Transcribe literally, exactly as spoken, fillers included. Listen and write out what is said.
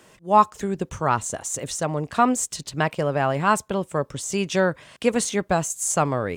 Walk through the process. If someone comes to Temecula Valley Hospital for a procedure, give us your best summary.